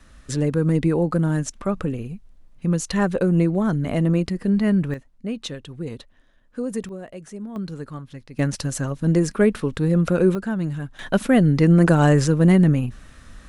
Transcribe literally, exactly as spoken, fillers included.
As labour may be organised properly, he must have only one enemy to contend with, nature to wit, who as it were eggs him on to the conflict against herself and is grateful to him for overcoming her, a friend in the guise of an enemy.